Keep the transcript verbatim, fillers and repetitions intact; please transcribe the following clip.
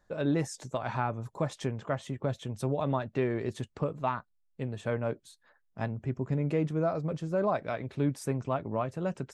a list that I have of questions, gratitude questions. So what I might do is just put that in the show notes, and people can engage with that as much as they like. That includes things like write a letter to